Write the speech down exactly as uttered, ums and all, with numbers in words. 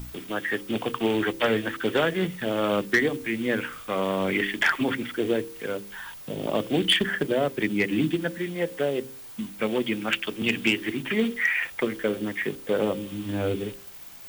Значит, ну, как вы уже правильно сказали, берем пример, если так можно сказать, от лучших, да, премьер-лиги, например, да, и проводим наш турнир без зрителей, только, значит,